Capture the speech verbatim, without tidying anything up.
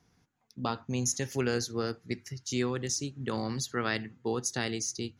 Buckminster Fuller's work with geodesic domes provided both stylistic